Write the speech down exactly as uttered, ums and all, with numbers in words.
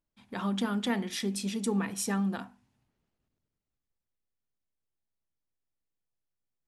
然后这样蘸着吃，其实就蛮香的。